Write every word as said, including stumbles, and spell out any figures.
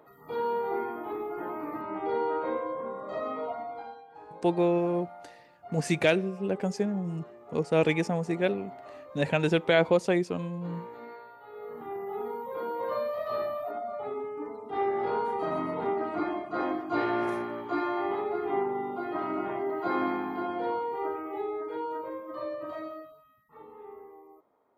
Un poco musical las canciones, o sea, riqueza musical, dejan de ser pegajosas y son...